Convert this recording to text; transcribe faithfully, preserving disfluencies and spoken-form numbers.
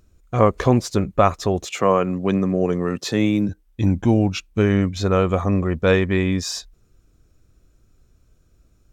Our constant battle to try and win the morning routine, engorged boobs and over-hungry babies,